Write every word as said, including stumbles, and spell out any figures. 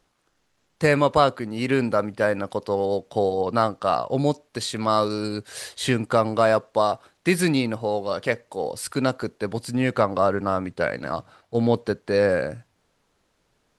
テーマパークにいるんだみたいなことをこうなんか思ってしまう瞬間がやっぱディズニーの方が結構少なくって没入感があるなみたいな思ってて、